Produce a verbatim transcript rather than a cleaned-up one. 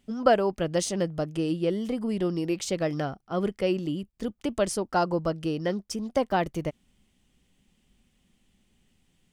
ಮುಂಬರೋ ಪ್ರದರ್ಶನದ್ ಬಗ್ಗೆ ಎಲ್ರಿಗೂ ಇರೋ ನಿರೀಕ್ಷೆಗಳ್ನ ಅವ್ರ್ ಕೈಲಿ ತೃಪ್ತಿಪಡ್ಸೋಕಾಗೋ ಬಗ್ಗೆ ನಂಗ್ ಚಿಂತೆ ಕಾಡ್ತಿದೆ.